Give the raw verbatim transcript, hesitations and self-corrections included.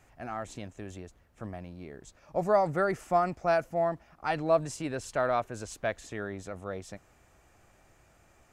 an R C enthusiast for many years. Overall, very fun platform. I'd love to see this start off as a spec series of racing.